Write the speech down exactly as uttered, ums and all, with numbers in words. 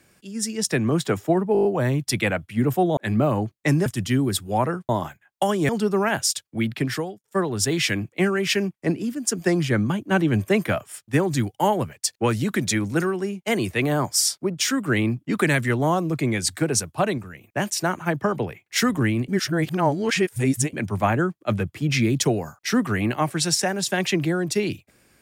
Easiest and most affordable way to get a beautiful lawn and mow, and have to do is water on. All you'll do the rest. Weed control, fertilization, aeration, and even some things you might not even think of. They'll do all of it, while you can do literally anything else. With TruGreen, you can have your lawn looking as good as a putting green. That's not hyperbole. TruGreen is your technology provider of the P G A Tour. TruGreen offers a satisfaction guarantee.